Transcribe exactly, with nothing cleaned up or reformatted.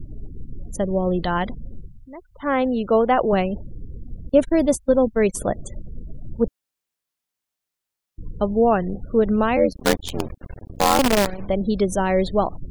said Wally Dodd. "Next time you go that way, give her this little bracelet, with of one who admires virtue far more than he desires wealth."